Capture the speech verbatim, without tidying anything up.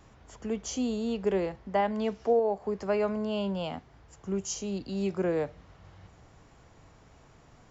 включи игры дай мне похуй твое мнение включи игры